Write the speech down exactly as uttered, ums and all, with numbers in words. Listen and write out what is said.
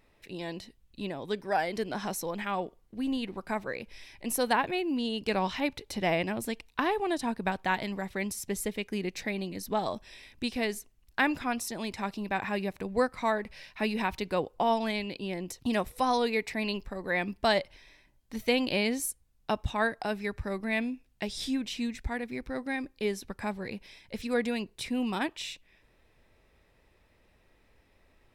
and, you know, the grind and the hustle and how we need recovery. And so that made me get all hyped today. And I was like, I want to talk about that in reference specifically to training as well, because I'm constantly talking about how you have to work hard, how you have to go all in and, you know, follow your training program. But the thing is, a part of your program, a huge, huge part of your program is recovery. If you are doing too much,